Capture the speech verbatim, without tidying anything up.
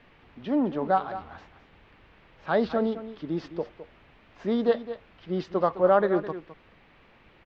順序があります。最初にキリスト、次いでキリストが来られると